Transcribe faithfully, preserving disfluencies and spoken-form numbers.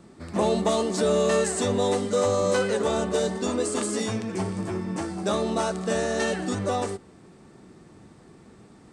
Mon banjo sur mon dos est loin de tous mes soucis. Dans ma tête tout en